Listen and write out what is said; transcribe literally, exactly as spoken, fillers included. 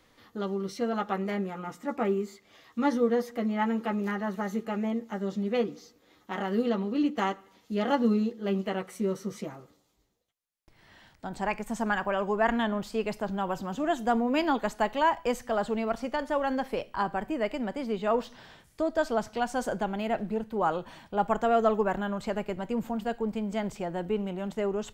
l'evolució de la pandèmia al nostre país, mesures que aniran encaminades bàsicament a dos nivells, a reduir la mobilitat i a reduir la interacció social. Doncs serà aquesta setmana quan el govern anunciï aquestes noves mesures. De moment el que està clar és que les universitats hauran de fer, a partir d'aquest mateix dijous, totes les classes de manera virtual. La portaveu del govern ha anunciat aquest matí un fons de contingència de vint milions d'euros